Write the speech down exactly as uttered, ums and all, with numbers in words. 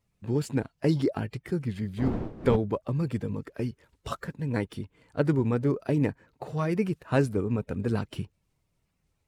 ꯕꯣꯁꯅ ꯑꯩꯒꯤ ꯑꯥꯔꯇꯤꯀꯜꯒꯤ ꯔꯤꯚ꯭ꯌꯨ ꯇꯧꯕ ꯑꯃꯒꯤꯗꯃꯛ ꯑꯩ ꯄꯥꯈꯠꯅ ꯉꯥꯏꯈꯤ, ꯑꯗꯨꯕꯨ ꯃꯗꯨ ꯑꯩꯅ ꯈ꯭ꯋꯥꯏꯗꯒꯤ ꯊꯥꯖꯗꯕ ꯃꯇꯝꯗ ꯂꯥꯛꯈꯤ꯫